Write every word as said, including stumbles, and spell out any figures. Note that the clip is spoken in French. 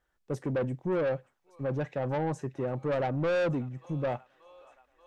Parce que bah, du coup, euh, on va dire qu'avant, c'était un peu à la mode et que du coup, bah,